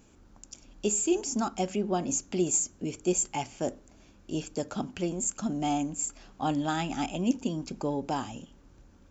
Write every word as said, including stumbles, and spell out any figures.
It seems not everyone is pleased with this effort, if the complaints comments online are anything to go by.